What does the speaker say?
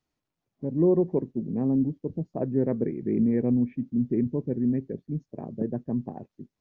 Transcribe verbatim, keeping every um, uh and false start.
Per loro fortuna, l'angusto passaggio era breve e ne erano usciti in tempo per rimettersi in strada ed accamparsi.